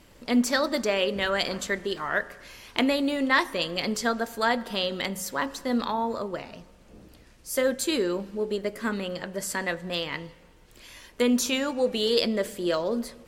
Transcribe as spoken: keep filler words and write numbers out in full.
until the day Noah entered the ark, and they knew nothing until the flood came and swept them all away. So too will be the coming of the Son of Man. Then two will be in the field,